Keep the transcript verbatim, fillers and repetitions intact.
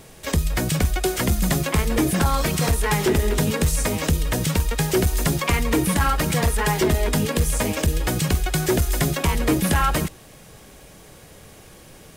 And it's all because I heard you say. And it's all because I heard you say. And it's all because